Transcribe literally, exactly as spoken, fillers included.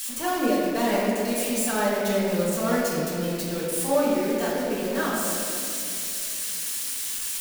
Tell me at the bank that if you sign a general authority for me to do it for you, that will be enough.